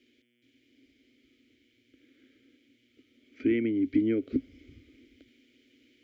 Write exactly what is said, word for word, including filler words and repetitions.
времени пенек.